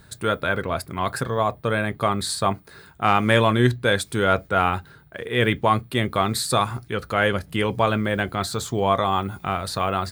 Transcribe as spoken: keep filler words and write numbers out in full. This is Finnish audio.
työtä erilaisten akseleraattoreiden kanssa. Meillä on yhteistyötä eri pankkien kanssa, jotka eivät kilpaile meidän kanssa suoraan. Saadaan